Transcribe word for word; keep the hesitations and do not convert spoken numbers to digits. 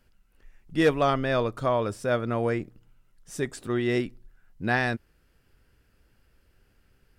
Give Larmel a call at seven oh eight, six three eight, nine